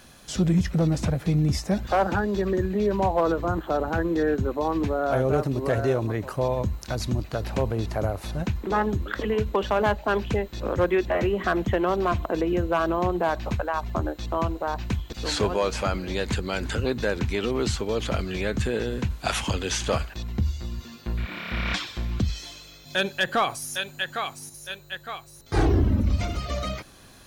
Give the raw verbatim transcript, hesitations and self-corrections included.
سود هیچ کدام از طرفین نیسته. فرهنگ ملی ما غالبا فرهنگ زبان و ایالات متحده آمریکا از مدت‌ها به این طرفه. من خیلی خوشحال هستم که رادیو دری همچنان مسئله زنان در داخل افغانستان و ثبات و امنیت منطقه در گرو ثبات و امنیت افغانستان. انعکاس انعکاس انعکاس